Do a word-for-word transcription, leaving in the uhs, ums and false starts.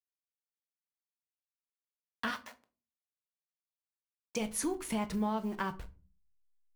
Ab! Der Zug fährt morgen ab.